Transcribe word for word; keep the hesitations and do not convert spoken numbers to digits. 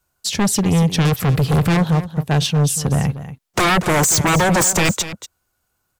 Trusted E H R for behavioral health professionals today. Bob Wills, ready to start.